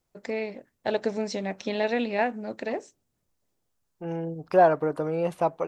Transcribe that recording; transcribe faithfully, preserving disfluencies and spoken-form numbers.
lo que, a lo que funciona aquí en la realidad, ¿no crees? Mm, claro, pero también está,